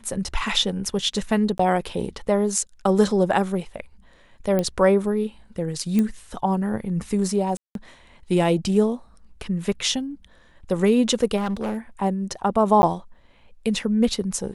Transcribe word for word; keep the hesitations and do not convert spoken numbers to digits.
and passions which defend a barricade. There is a little of everything. There is bravery, there is youth, honor, enthusiasm, the ideal, conviction, the rage of the gambler, and, above all, intermittences